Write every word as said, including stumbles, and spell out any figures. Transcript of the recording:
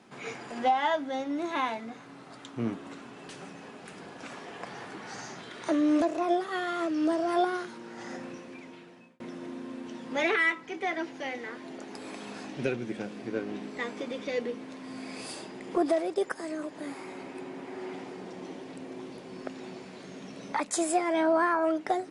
The wind hand. Hmm. Umbrella, umbrella. मेरे हाथ की तरफ करना. इधर भी दिखा, इधर भी. ताकि दिखे भी. उधर ही दिखा रहा हूँ मैं. अच्छे से आ रहे हो आप अंकल?